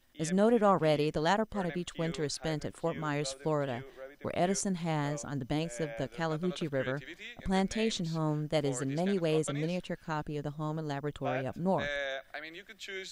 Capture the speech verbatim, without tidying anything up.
As noted already, the latter part of each winter is spent at Fort Myers, Florida, where Edison has, on the banks of the Calahoochee River, a plantation home that is in many ways a miniature copy of the home and laboratory up north.